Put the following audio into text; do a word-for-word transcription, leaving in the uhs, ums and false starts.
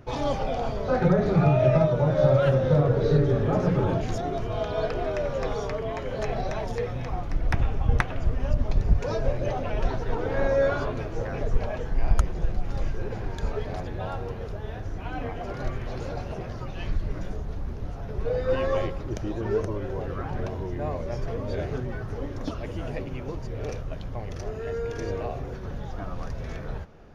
Second race is the couple of lights out for the start of the season. Nothing for this. If you didn't know who he was, you didn't know who he no, was. No, that's what I'm saying. Yeah. Like, he, he looks good. Like, phony. It's kind of like